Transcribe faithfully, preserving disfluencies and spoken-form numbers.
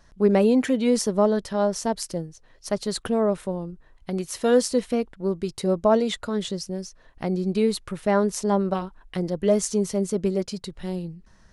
We may introduce a volatile substance, such as chloroform, and its first effect will be to abolish consciousness and induce profound slumber and a blessed insensibility to pain.